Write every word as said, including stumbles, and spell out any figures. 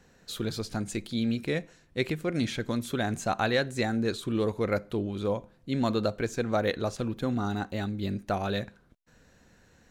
sulle sostanze chimiche e che fornisce consulenza alle aziende sul loro corretto uso, in modo da preservare la salute umana e ambientale.